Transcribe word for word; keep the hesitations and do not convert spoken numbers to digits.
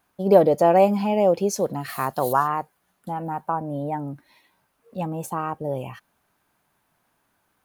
เดี๋ยว เดี๋ยวจะเร่งให้เร็วที่สุดนะคะ แต่ว่า ณ ณ ตอนนี้ยัง ยังไม่ทราบเลยอะ